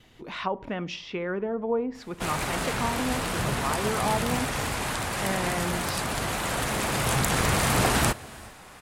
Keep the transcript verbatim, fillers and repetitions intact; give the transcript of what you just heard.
help them share their voice with an authentic audience, with a wider audience, and